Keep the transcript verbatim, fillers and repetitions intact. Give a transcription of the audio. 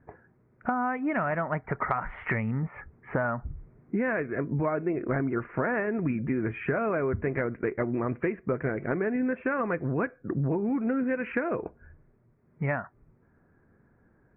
Uh, you know, I don't like to cross streams, so... Yeah, well, I think I'm your friend. We do the show. I would think I would say, I'm on Facebook, and I'm like, I'm ending the show. I'm like, what? Who knew you had a show? Yeah.